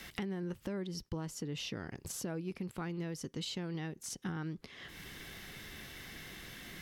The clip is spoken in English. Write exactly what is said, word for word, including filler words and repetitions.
And then the third is Blessed Assurance. So you can find those at the show notes. Um,